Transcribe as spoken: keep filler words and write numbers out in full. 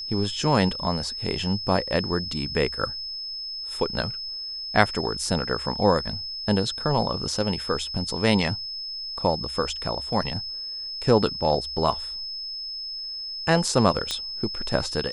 He was joined on this occasion by Edward D. Baker, footnote, afterwards Senator from Oregon, and as Colonel of the seventy-first Pennsylvania, called the first California, killed at Ball's Bluff, and some others who protested